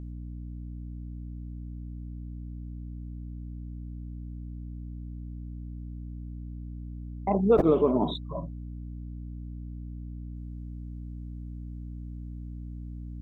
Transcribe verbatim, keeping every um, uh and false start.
Herzog lo conosco.